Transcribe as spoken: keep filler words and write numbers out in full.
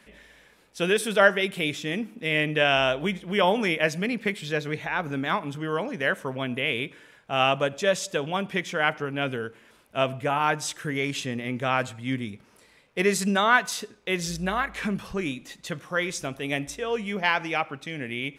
So this was our vacation, and uh, we, we only, as many pictures as we have of the mountains, we were only there for one day, uh, but just uh, one picture after another of God's creation and God's beauty. It is not, it is not complete to praise something until you have the opportunity